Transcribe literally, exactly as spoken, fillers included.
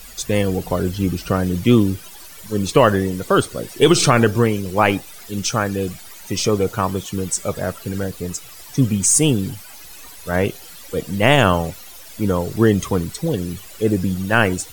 understand what Carter G was trying to do when he started in the first place. It was trying to bring light and trying to, to show the accomplishments of African Americans to be seen, right? But now, you know, we're in twenty twenty. It'd be nice